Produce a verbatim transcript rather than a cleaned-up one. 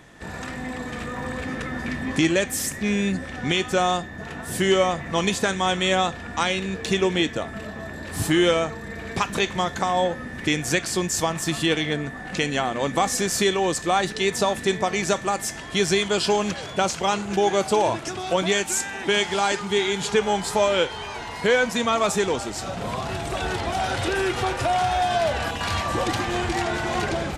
Die letzten Meter für noch nicht einmal mehr ein Kilometer. Für Patrick Makau, den sechsundzwanzigjährigen Kenianer. Und was ist hier los? Gleich geht's auf den Pariser Platz. Hier sehen wir schon das Brandenburger Tor. Und jetzt begleiten wir ihn stimmungsvoll. Hören Sie mal, was hier los ist.